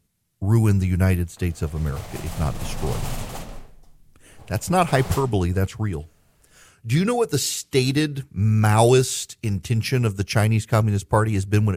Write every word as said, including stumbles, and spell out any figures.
ruin the United States of America, if not destroy it. That's not hyperbole, that's real. Do you know what the stated Maoist intention of the Chinese Communist Party has been when